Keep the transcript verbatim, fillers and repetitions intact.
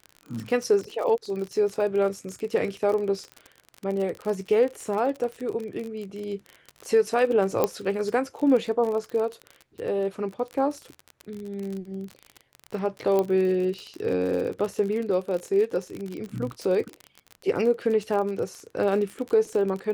Das kennst du ja sicher auch so mit C O zwei Bilanzen. Es geht ja eigentlich darum, dass man ja quasi Geld zahlt dafür, um irgendwie die C O zwei Bilanz auszugleichen. Also ganz komisch. Ich habe auch mal was gehört äh, von einem Podcast. Mm, Da hat, glaube ich, äh, Bastian Bielendorfer erzählt, dass irgendwie im Flugzeug die angekündigt haben, dass äh, an die Fluggäste, man könnte